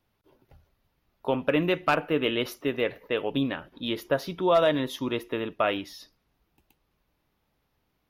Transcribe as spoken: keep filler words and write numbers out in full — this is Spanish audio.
Comprende parte del este de Herzegovina y está situada en el sureste del país.